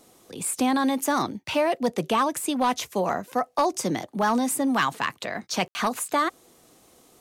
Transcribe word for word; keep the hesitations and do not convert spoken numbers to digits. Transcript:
stand on its own. Pair it with the Galaxy Watch four for ultimate wellness and wow factor. Check HealthStat